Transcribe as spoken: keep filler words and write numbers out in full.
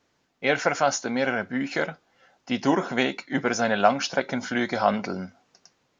Er verfasste mehrere Bücher, die durchweg über seine Langstreckenflüge handeln.